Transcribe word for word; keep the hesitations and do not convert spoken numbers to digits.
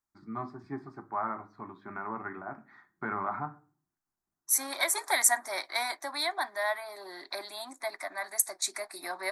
No sé si eso se pueda solucionar o arreglar, pero ajá. Sí, es interesante. Eh, te voy a mandar el, el link del canal de esta chica que yo veo.